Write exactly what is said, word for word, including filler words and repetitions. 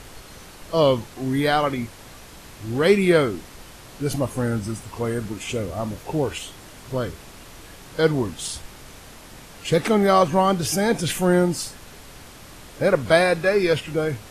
of reality radio. This, my friends, is the Clay Edwards Show. I'm, of course, Clay Edwards. Check on y'all's Ron DeSantis friends. They had a bad day yesterday.